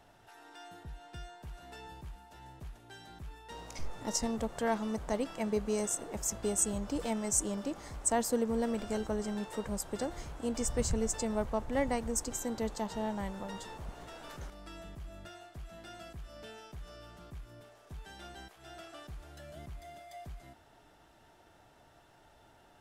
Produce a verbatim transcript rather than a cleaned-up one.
আছেন doctor Ahmed Tariq, MBBS, FCPS ENT, MS ENT, sir Salimullah medical college and মিডফুড hospital, ENT specialist chamber, popular diagnostic centre, Chashara, Narayanganj.